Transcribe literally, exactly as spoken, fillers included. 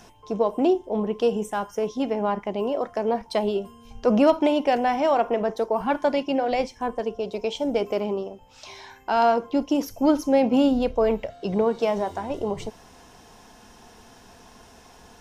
कि वो अपनी उम्र के हिसाब से ही व्यवहार करेंगे और करना चाहिए। तो गिव अप नहीं करना है और अपने बच्चों को हर तरह की नॉलेज, हर तरह की एजुकेशन देते रहनी है, आ, क्योंकि स्कूल्स में भी ये पॉइंट इग्नोर किया जाता है इमोशन